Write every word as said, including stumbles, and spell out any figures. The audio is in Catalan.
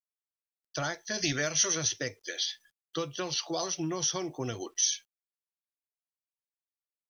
Tracta diversos aspectes, tots els quals no són coneguts.